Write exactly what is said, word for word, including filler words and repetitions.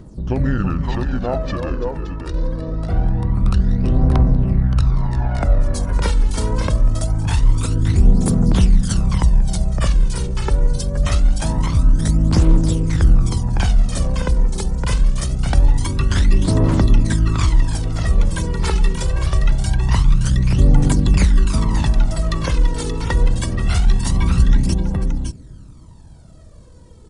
Come in and check it out today.